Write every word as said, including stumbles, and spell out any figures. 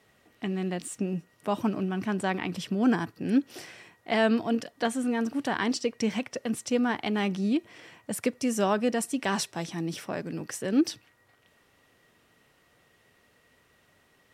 in den letzten Wochen und man kann sagen eigentlich Monaten. Ähm, und das ist ein ganz guter Einstieg direkt ins Thema Energie. Es gibt die Sorge, dass die Gasspeicher nicht voll genug sind.